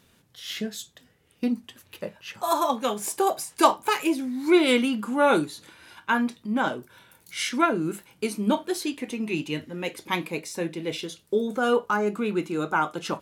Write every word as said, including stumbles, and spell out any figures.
Just a hint of ketchup. Oh, God, stop, stop. That is really gross. And no, Shrove is not the secret ingredient that makes pancakes so delicious, although I agree with you about the chocolate.